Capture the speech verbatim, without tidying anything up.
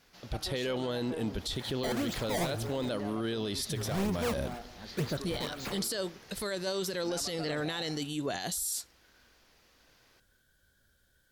a potato one in particular because that's one that really sticks out in my head. Yeah, and so for those that are listening that are not in the U S,